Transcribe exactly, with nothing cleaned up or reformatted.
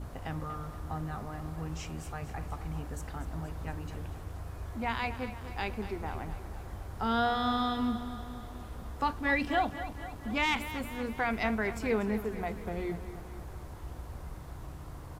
the Ember on that one when she's like, I fucking hate this cunt. I'm like, yeah, me too. Yeah, I could, I could do that one. Um, fuck, marry, kill. Yes, this is from Ember too, and this is my fave.